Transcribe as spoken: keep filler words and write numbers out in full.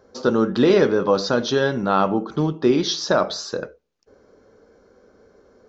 Wostanu dlěje we wosadźe, nawuknu tež serbsce.